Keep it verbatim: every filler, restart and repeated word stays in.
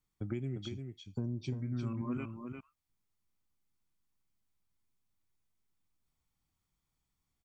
Benim için. Benim için. Senin için bilmiyorum. Öyle mi? Öyle mi?